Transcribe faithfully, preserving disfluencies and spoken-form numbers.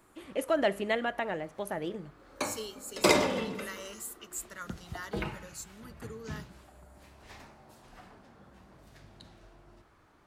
Es cuando al final matan a la esposa de Ilno. Sí, sí, sí, la película es extraordinaria, pero es muy cruda.